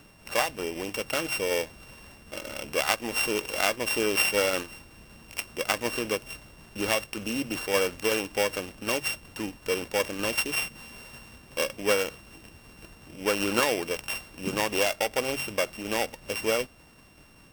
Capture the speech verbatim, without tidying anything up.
probably winter time, so uh, the atmosphere, atmosphere is um, the atmosphere that you have to be before a very important node, two very important nodes, uh, where where you know that you know the opponents, but you know as well